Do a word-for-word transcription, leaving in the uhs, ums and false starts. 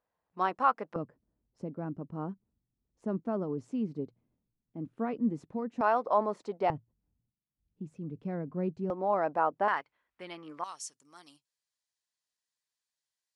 "My pocketbook," said Grandpapa. Some fellow has seized it, and frightened this poor child almost to death. He seemed to care a great deal more about that than any loss of the money.